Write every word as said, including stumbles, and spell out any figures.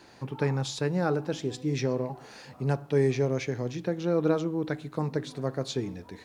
tutaj na scenie, ale też jest jezioro i nad to jezioro się chodzi, także od razu był taki kontekst wakacyjny tych